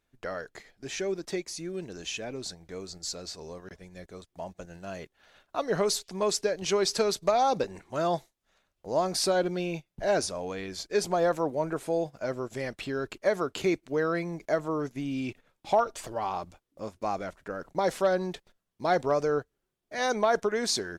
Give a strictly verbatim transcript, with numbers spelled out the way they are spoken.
Dark, the show that takes you into the shadows and goes and says hello everything that goes bump in the night. I'm your host with the most that enjoys toast, Bob, and, well, alongside of me, as always, is my ever-wonderful, ever-vampiric, ever-cape-wearing, ever the heartthrob of Bob After Dark, my friend, my brother, and my producer,